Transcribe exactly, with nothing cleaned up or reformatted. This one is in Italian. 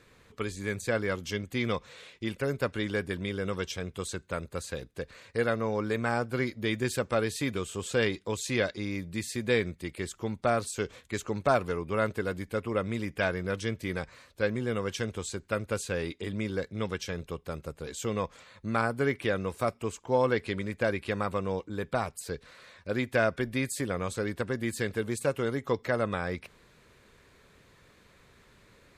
presidenziale argentino il trenta aprile del millenovecentosettantasette. Erano le madri dei desaparecidos, ossia i dissidenti che, che scomparvero durante la dittatura militare in Argentina tra il millenovecentosettantasei e il millenovecentottantatré. Sono madri che hanno fatto scuole che i militari chiamavano le pazze. Rita Pedizzi, la nostra Rita Pedizzi, ha intervistato Enrico Calamai.